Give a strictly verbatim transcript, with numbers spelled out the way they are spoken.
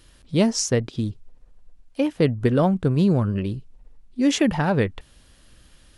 "Yes," said he. "If it belonged to me only, you should have it."